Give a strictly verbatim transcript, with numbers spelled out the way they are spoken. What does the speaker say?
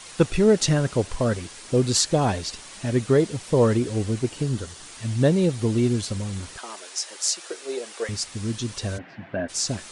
The Puritanical party, though disguised, had a great authority over the kingdom, and many of the leaders among the Commons had secretly embraced the rigid tenets of that sect.